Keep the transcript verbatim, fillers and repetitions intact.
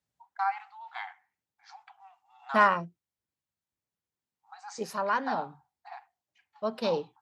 colocar ele no lugar. Junto com não. Tá. Mas assim, e falar não. É, tipo, ok. Não.